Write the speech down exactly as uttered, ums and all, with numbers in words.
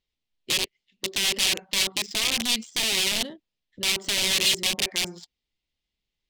Eles, tipo, estão aqui só dia de semana, final de semana eles vão pra casa dos